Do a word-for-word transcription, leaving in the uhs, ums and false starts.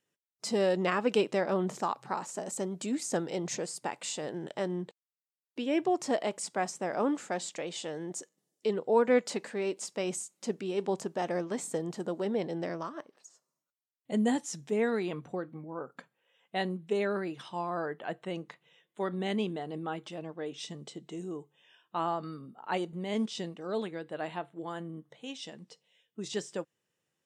to navigate their own thought process and do some introspection and be able to express their own frustrations in order to create space to be able to better listen to the women in their lives. And that's very important work and very hard, I think, for many men in my generation to do. Um, I had mentioned earlier that I have one patient who's just a